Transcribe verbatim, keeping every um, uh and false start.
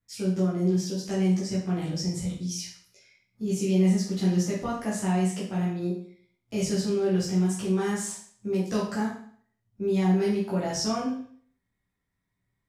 nuestros dones, nuestros talentos y a ponerlos en servicio. Y si vienes escuchando este podcast, sabes que para mí eso es uno de los temas que más me toca mi alma y mi corazón,